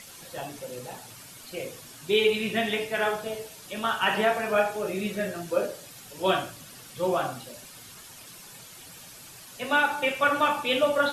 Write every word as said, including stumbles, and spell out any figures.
ચાલુ કરેલા છે. બે રિવિઝન લેક્ચર આવશે, એમાં આજે આપણે બાળકો રિવિઝન નંબર એક જોવાનું છે. એમાં પેપરમાં પહેલો પ્રશ્ન